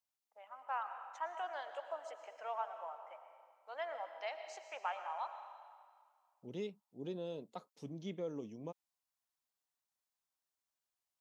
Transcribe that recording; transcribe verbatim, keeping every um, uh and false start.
네, 항상 찬조는 조금씩 이렇게 들어가는 것 같아. 너네는 어때? 식비 많이 나와? 우리? 우리는 딱 분기별로 육만